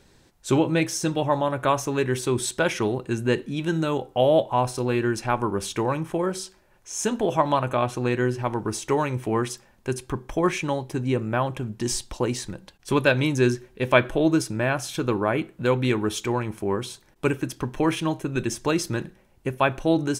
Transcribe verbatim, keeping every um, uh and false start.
So what makes simple harmonic oscillators so special is that even though all oscillators have a restoring force, simple harmonic oscillators have a restoring force that's proportional to the amount of displacement. So what that means is if I pull this mass to the right, there'll be a restoring force, but if it's proportional to the displacement, if I pulled this